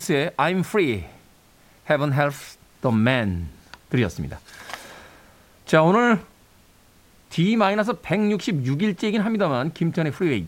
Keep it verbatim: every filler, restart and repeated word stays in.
의 I'm free, heaven helps the man 들이었습니다. 자, 오늘 디 백육십육 일째이긴 합니다만 김태현의 프리웨이